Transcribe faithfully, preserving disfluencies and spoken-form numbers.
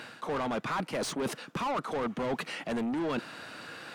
cord all my podcasts with. Power cord broke, and the new one